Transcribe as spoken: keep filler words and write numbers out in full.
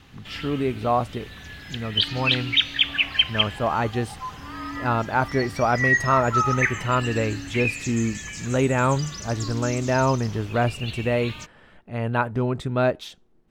truly exhausted, you know, this morning. You know, so I just um, after so I made time. I just been making time today just to lay down. I just been laying down and just resting today, and not doing too much.